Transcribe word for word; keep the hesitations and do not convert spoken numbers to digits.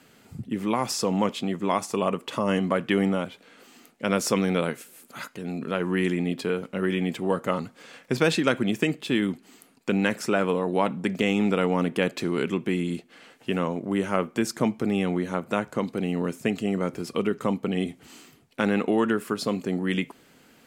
you've lost so much, and you've lost a lot of time by doing that. And that's something that I fucking, I really need to, I really need to work on. Especially like when you think to the next level, or what the game that I want to get to, it'll be, you know, we have this company and we have that company, and we're thinking about this other company. And in order for something really,